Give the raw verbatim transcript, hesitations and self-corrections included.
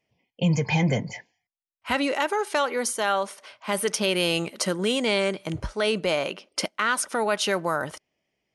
independent. Have you ever felt yourself hesitating to lean in and play big, to ask for what you're worth?